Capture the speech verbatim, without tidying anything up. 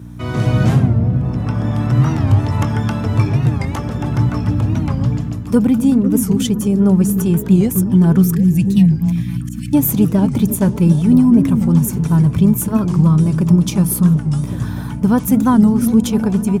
Добрый день, вы слушаете новости эс би эс на русском языке. Сегодня среда, тридцатое июня, у микрофона Светлана Принцева. Главное к этому часу. двадцать два новых случая ковид девятнадцать